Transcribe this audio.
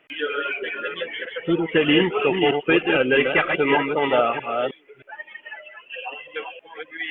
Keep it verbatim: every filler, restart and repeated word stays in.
Toutes ces lignes sont construites à l'écartement standard.